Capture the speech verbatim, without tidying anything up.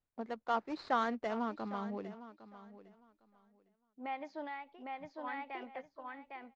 मतलब काफी शांत है वहाँ का माहौल। मैंने सुना है कि मैंने सुना इस्कॉन है कि टेम्पल इस्कॉन